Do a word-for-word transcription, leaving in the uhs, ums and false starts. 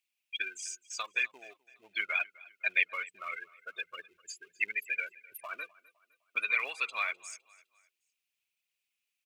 Because some people will do that and they both know that they're both interested, even if they don't define it. But then there are also times